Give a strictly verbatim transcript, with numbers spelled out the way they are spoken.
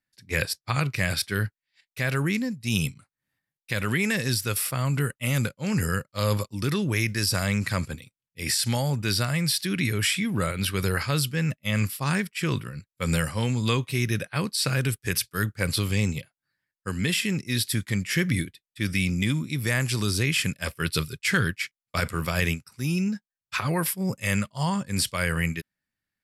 guest podcaster, Katarina Deem. Katarina is the founder and owner of Little Way Design Company, a small design studio she runs with her husband and five children from their home located outside of Pittsburgh, Pennsylvania. Her mission is to contribute to the new evangelization efforts of the church by providing clean, powerful, and awe-inspiring design.